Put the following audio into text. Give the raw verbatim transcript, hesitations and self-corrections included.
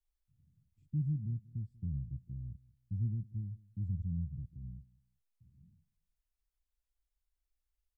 Čtyři bloky stejnobytů, životy uzavřené v betonu.